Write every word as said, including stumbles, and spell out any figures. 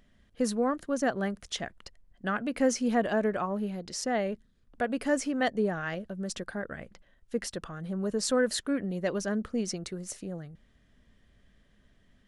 His warmth was at length checked, not because he had uttered all he had to say, but because he met the eye of Mister Cartwright, fixed upon him with a sort of scrutiny that was unpleasing to his feeling.